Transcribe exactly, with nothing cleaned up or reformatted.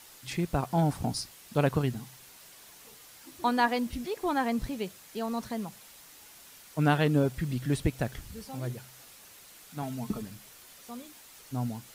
tués par an en France, dans la corrida. En arène publique ou en arène privée? Et en entraînement? En arène publique, le spectacle, on va dire. Non, moins quand même. cent mille? Non, moins.